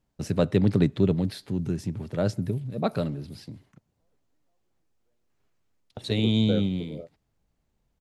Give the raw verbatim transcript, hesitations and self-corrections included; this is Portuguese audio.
Você vai ter muita leitura, muito estudo assim por trás, entendeu? É bacana mesmo, assim. Acho que você deu certo. Sim.